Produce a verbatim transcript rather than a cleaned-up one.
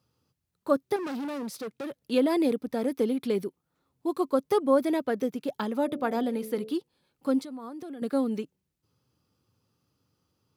కొత్త మహిళా ఇన్స్ట్రక్టర్ ఎలా నేర్పుతారో తెలీట్లేదు. ఒక కొత్త బోధనా పద్ధతికి అలవాటు పడాలనేసరికి కొంచెం ఆందోళనగా ఉంది.